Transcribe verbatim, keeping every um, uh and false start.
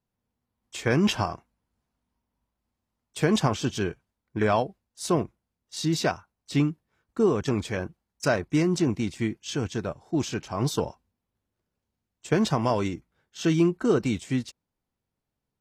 全场。全场是指辽、宋、西夏、金各政权在边境地区设置的互市场所。全场贸易是因各地区